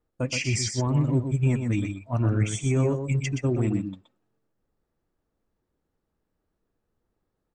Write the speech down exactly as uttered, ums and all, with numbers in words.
but she swung obediently on her heel into the wind.